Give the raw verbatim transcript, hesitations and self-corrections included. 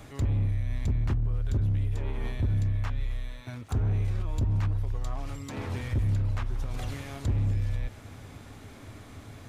but it's behaving, and I ain't no fuck around and make it. Don't want to tell me I made it.